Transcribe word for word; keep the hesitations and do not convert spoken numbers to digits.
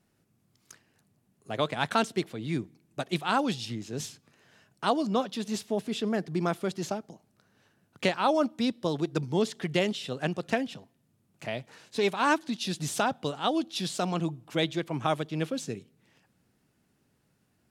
Like, okay, I can't speak for you, but if I was Jesus, I will not choose these four fishermen to be my first disciple. Okay, I want people with the most credential and potential. Okay, so if I have to choose disciple, I would choose someone who graduated from Harvard University.